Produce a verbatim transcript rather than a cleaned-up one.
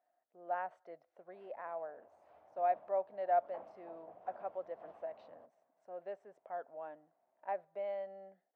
lasted three hours. So I've broken it up into a couple different sections. So this is part one. I've been